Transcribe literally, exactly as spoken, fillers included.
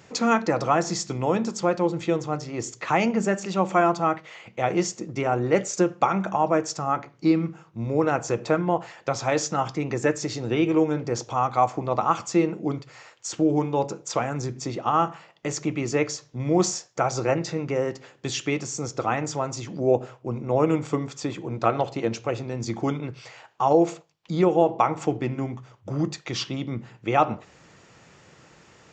Tag, der dreißigste neunte zweitausendvierundzwanzig, ist kein gesetzlicher Feiertag. Er ist der letzte Bankarbeitstag im Monat September. Das heißt, nach den gesetzlichen Regelungen des Paragraph hundertachtzehn und zweihundertzweiundsiebzig a S G B sechs muss das Rentengeld bis spätestens dreiundzwanzig Uhr neunundfünfzig und dann noch die entsprechenden Sekunden auf Ihrer Bankverbindung gut geschrieben werden.